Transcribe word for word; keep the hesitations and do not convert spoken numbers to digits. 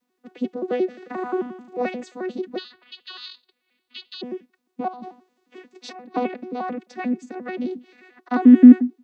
people with uh, lines for heat. Well, a lot of times already. Um,